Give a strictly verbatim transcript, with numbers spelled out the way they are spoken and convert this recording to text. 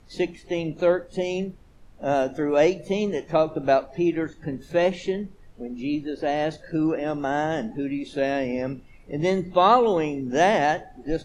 sixteen thirteen uh, through eighteen that talked about Peter's confession when Jesus asked, "Who am I and who do you say I am?" And then following that, just